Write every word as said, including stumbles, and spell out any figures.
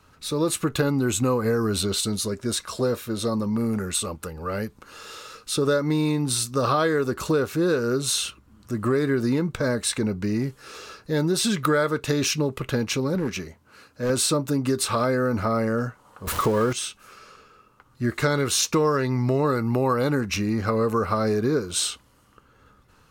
So let's pretend there's no air resistance, like this cliff is on the moon or something, right? So that means the higher the cliff is, the greater the impact's going to be. And this is gravitational potential energy. As something gets higher and higher, of course, you're kind of storing more and more energy, however high it is.